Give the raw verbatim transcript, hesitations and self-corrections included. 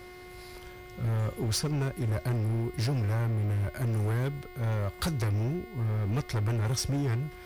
وصلنا إلى أن جملة من النواب قدموا مطلبا رسميا